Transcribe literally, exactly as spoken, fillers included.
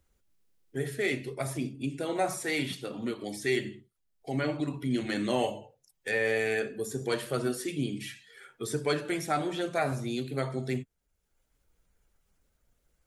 Perfeito. Assim, então na sexta, o meu conselho, como é um grupinho menor, é, você pode fazer o seguinte: você pode pensar num jantarzinho que vai contemplar